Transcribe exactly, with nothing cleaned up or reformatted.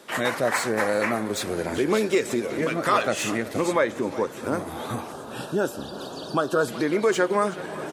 Mă iertați, n-am vrut să vă deranjez. Mă înghesă, mă calci. Nu cum mai ești un hoț, ha? Ia asta. Mai tragi de limbă și acum...